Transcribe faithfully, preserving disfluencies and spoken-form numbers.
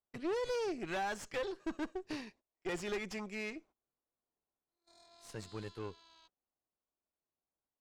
Really, rascal? कैसी लगी चिंकी? सच बोले तो